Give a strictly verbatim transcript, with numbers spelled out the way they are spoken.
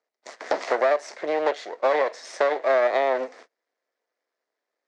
So that's pretty much, oh yeah, so, uh, um,